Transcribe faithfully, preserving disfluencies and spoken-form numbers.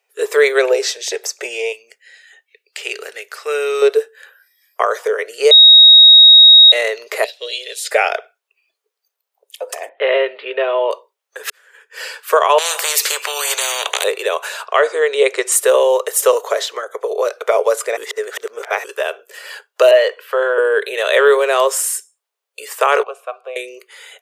The three relationships being Caitlin and Claude, Arthur and Ye, and Kathleen and Scott. Okay. And, you know, for all of these people, you know, you know, Arthur and Yick, it's still it's still a question mark about what about what's going to move back to them. But for, you know, everyone else, you thought it was something,